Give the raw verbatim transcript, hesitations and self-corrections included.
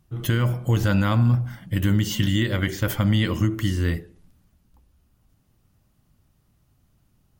Docteur Ozanam est domicilié avec sa famille rue Pizay.